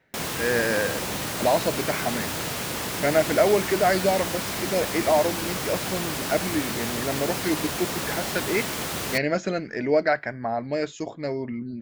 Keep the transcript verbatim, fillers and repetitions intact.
آآ العصب بتاعها مات. فأنا في الأول كده عايز أعرف بس كده إيه الأعراض اللي أنتِ أصلًا قبل يعني لمّا رُحتِ للدكتور كنتِ حاسة بإيه؟ يعني مثلًا الوجع كان مع المَيّة السخنة وال